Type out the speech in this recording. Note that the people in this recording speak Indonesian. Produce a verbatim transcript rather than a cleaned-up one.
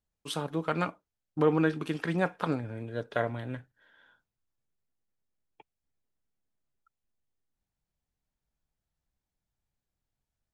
Susah tuh karena benar-benar bikin keringatan gitu lihat cara mainnya.